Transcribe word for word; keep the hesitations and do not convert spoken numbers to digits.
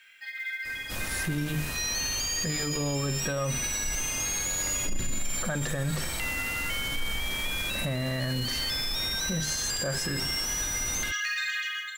C, there you go with the content, and yes, that's it.